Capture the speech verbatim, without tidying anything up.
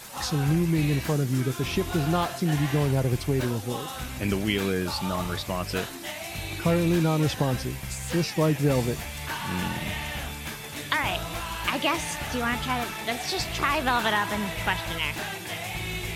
looming in front of you that the ship does not seem to be going out of its way to avoid. And the wheel is non-responsive? Currently non-responsive, just like Velvet. Mm. All right, I guess, do you want to try to, let's just try Velvet up and question her.